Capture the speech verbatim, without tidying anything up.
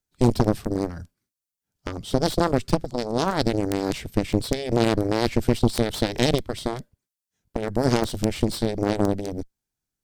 into the fermenter. Um, so this number is typically lower than your mash efficiency. You might have a mash efficiency of, say, eighty percent, but your brewhouse efficiency might only be in the